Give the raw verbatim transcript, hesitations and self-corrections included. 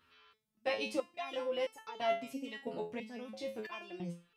በኢትዮጵያ ለሁለት አዳዲስ ቴሌኮም ኦፕሬተሮች ፍቃድ ለመስጠት